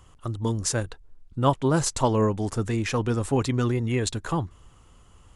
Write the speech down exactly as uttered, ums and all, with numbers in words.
And Mung said, "Not less tolerable to thee shall be the forty million years to come."